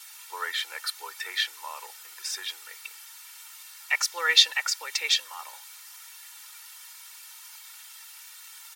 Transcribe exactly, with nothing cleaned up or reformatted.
Exploration exploitation model in decision making. Exploration exploitation model.